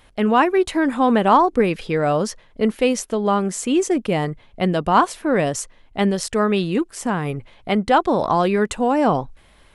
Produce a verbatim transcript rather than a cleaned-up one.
And why return home at all, brave heroes, and face the long seas again, and the Bosphorus, and the stormy Euxine, and double all your toil?